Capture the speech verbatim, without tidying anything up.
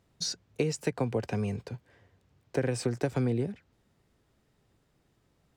Este comportamiento, ¿te resulta familiar?